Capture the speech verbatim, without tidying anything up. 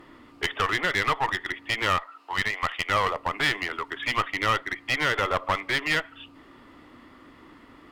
extraordinaria, no porque Cristina hubiera imaginado la pandemia, lo que sí imaginaba Cristina era la pandemia